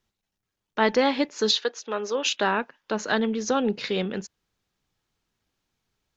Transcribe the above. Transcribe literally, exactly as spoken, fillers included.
Bei der Hitze schwitzt man so stark, dass einem die Sonnencreme ins